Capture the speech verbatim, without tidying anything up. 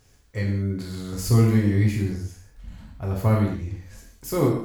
and solving your issues as a family. So